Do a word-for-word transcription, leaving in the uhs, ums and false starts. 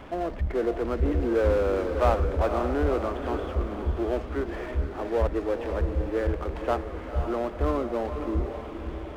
Que l'automobile euh, va droit dans le mur, dans le sens où nous ne pourrons plus avoir des voitures individuelles comme ça longtemps, donc